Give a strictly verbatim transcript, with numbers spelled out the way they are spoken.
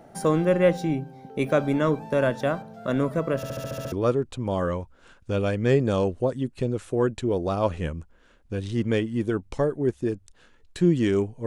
सौंदर्याची एका बिना उत्तराच्या अनोख्या प्रश्न. Letter tomorrow that I may know what you can afford to allow him, that he may either part with it to you or